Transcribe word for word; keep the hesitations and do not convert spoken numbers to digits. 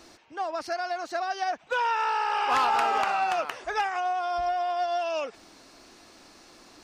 No va a ser alero Ceballos. ¡Gol! ¡Gol!